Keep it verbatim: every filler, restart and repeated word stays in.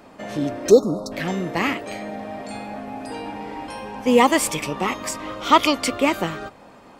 He didn't come back. The other sticklebacks huddled together